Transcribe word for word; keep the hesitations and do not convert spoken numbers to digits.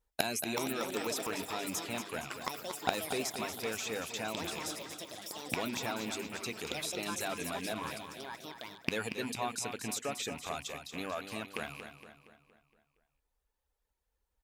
As the owner of the Whispering Pines campground, I have faced my fair share of challenges. One challenge in particular stands out in my memory. There had been talks of a construction project near our campground.